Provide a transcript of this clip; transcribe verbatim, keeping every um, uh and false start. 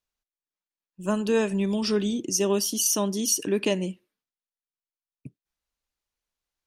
vingt-deux avenue Montjoly, zéro six, cent dix Le Cannet